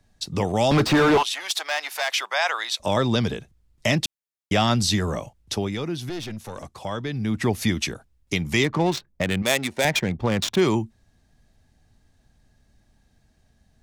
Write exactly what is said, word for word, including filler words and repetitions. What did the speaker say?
The raw materials used to manufacture batteries are limited. Enter Beyond Zero, Toyota's vision for a carbon-neutral future. In vehicles and in manufacturing plants, too,